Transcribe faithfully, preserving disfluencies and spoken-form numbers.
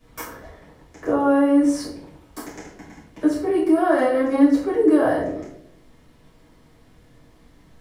Guys, it's pretty good. I mean, it's pretty good.